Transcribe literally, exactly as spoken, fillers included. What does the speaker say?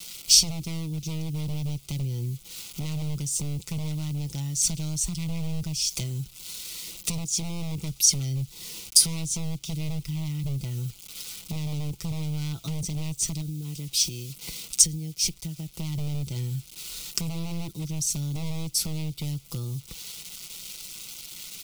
신들 우리를 버렸다면 나는 것은 그녀와 내가 서로 살아내는 것이다. 등짐이 무겁지만 주어진 길을 가야 한다. 나는 그녀와 언제나처럼 말없이 저녁 식탁 앞에 앉는다. 그녀는 울어서 눈이 조울되었고